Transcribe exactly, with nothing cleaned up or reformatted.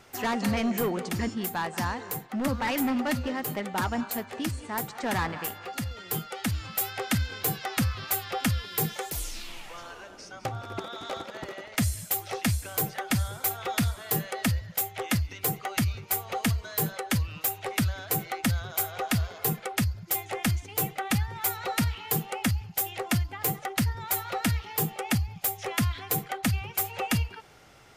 राजमैन road भदही बाजार। Mobile number तिहत्तर बावन छत्तीस साठ चौरानवे।